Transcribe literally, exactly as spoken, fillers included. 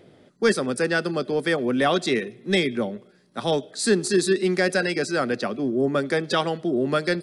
为什么增加这么多费用？我了解内容，然后甚至是应该站在一个市场的角度，我们跟交通部，我们跟